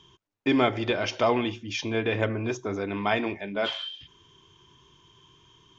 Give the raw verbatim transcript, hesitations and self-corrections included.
Immer wieder erstaunlich, wie schnell der Herr Minister seine Meinung ändert.